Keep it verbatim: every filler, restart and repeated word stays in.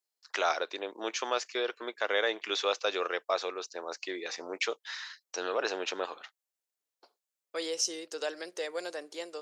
Claro, tiene mucho más que ver con mi carrera, incluso hasta yo repaso los temas que vi hace mucho, entonces me parece mucho mejor. Oye, sí, totalmente. Bueno, te entiendo.